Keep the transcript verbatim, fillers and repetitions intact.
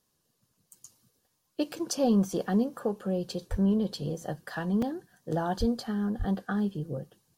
It contains the unincorporated communities of Cunningham, Lardintown, and Ivywood.